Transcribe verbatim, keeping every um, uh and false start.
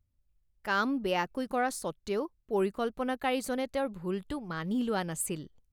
কাম বেয়াকৈ কৰা স্বত্ত্বেও পৰিকল্পনাকাৰীজনে তেওঁৰ ভুলটো মানি লোৱা নাছিল